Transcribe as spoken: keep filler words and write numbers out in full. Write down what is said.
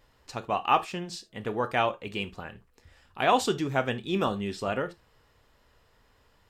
talk about options, and to work out a game plan. I also do have an email newsletter.